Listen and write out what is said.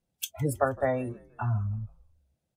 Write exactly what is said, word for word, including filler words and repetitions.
his birthday, um,